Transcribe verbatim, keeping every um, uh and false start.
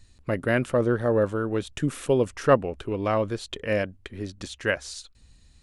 My grandfather, however, was too full of trouble to allow this to add to his distress.